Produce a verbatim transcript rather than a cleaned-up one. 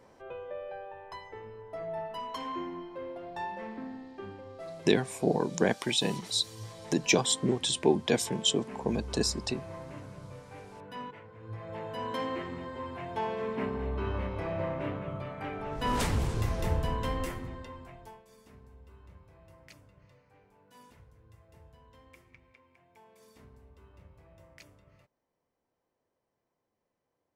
Therefore represents the just noticeable difference of chromaticity.